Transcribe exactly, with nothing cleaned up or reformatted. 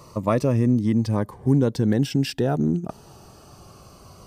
weiterhin jeden Tag hunderte Menschen sterben.